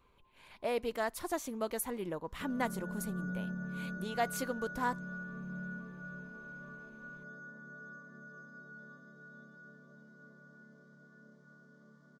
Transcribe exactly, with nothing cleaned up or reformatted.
애비가 처자식 먹여 살리려고 밤낮으로 고생인데 네가 지금부터 하...